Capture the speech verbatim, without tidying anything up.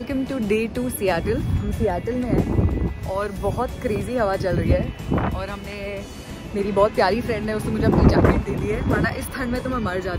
Welcome to day to Seattle. हम Seattle में हैं और बहुत क्रेजी हवा चल रही है और हमने मेरी बहुत प्यारी फ्रेंड है उसने मुझे अपनी जैकेट दे दी है, वरना इस ठंड में तो मैं मर जाती।